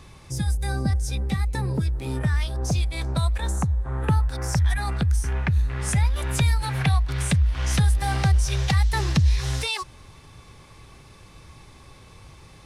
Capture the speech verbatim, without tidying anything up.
Все сделать тебя там, выбирай себе образ. Roblox, Roblox, залетела в Roblox. Все сделать тебя там.